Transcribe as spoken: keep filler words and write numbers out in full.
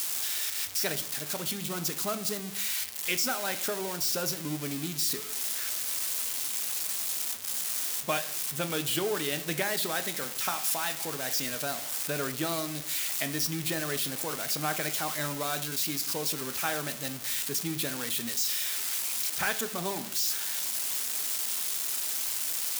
He's got a, had a couple huge runs at Clemson. It's not like Trevor Lawrence doesn't move when he needs to. But the majority, and the guys who I think are top five quarterbacks in the N F L that are young and this new generation of quarterbacks. I'm not going to count Aaron Rodgers. He's closer to retirement than this new generation is. Patrick Mahomes.